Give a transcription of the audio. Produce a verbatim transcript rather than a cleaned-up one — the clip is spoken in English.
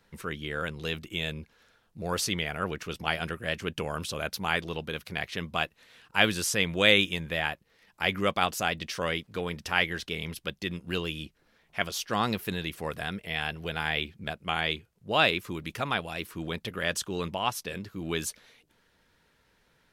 for a year and lived in Morrissey Manor, which was my undergraduate dorm, so that's my little bit of connection. But I was the same way in that I grew up outside Detroit going to Tigers games, but didn't really have a strong affinity for them. And when I met my wife, who would become my wife, who went to grad school in Boston, who was